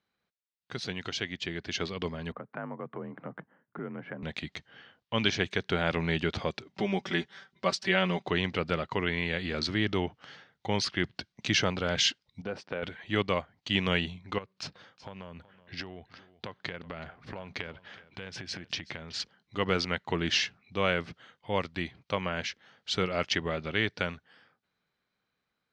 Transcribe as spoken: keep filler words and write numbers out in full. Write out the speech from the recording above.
Köszönjük a segítséget és az adományokat támogatóinknak, különösen nekik. Andris egy kettő három négy öt hat, Pumukli, Bastiano, Coimbra della Coronia y Azevedo, Conscript, Kis András, Dester, Joda, Kínai, Gatt, Hanan, Zsó, Takkerbá, Flanker, Dancy Sweet Chickens, Gabez Mekkolis, Daev, Hardi, Tamás, Sir Archibald a réten,